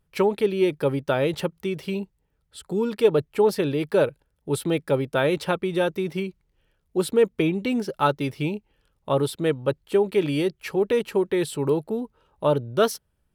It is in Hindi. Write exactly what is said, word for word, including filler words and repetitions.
बच्चों के लिए कविताएँ छपती थीं, स्कूल के बच्चों से लेकर उसमें कविताएँ छापी जाती थीं, उसमें पेंटिंग्स आती थीं और उसमें बच्चों के लिए छोटे छोटे सुडोकू और दस